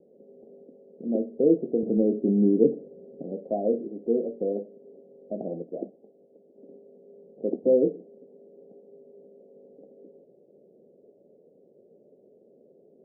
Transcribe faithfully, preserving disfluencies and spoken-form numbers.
The most basic information needed and required is a date of birth and home address. Click Save.